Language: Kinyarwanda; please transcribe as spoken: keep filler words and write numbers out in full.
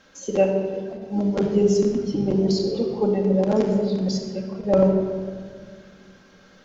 shyira mu mugezi nk'ikimenyetso cyo kunamira abazize Jenoside yakorewe